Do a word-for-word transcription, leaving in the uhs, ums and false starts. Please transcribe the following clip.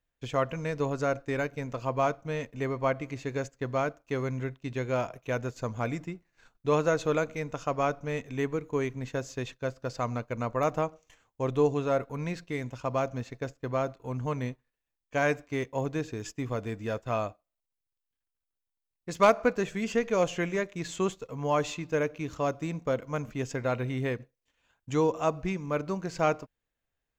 Shorten ने दो हज़ार तेरह के इंतखाबात में लेबर पार्टी की शिकस्त के बाद केविन रुड की जगह क़यादत संभाली थी। दो हज़ार सोलह के इंतखाबात में लेबर को एक नशस्त से शिकस्त का सामना करना पड़ा था और दो हज़ार उन्नीस के इंतखाबात में शिकस्त के बाद उन्होंने कायद के ओहदे से इस्तीफ़ा दे दिया था। इस बात पर तशवीश है कि ऑस्ट्रेलिया की सुस्त मुआशी तरक्की ख़वातीन पर मनफी असर डाल रही है, जो अब भी मर्दों के साथ